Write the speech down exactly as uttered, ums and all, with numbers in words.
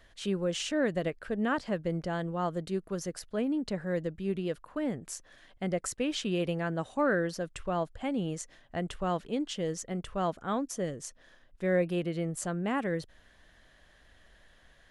She was sure that it could not have been done while the Duke was explaining to her the beauty of quints, and expatiating on the horrors of twelve pennies, and twelve inches, and twelve ounces, variegated in some matters.